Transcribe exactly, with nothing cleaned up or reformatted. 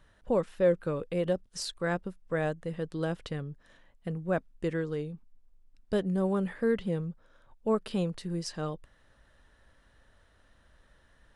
Poor Ferko ate up the scrap of bread they had left him and wept bitterly, but no one heard him or came to his help.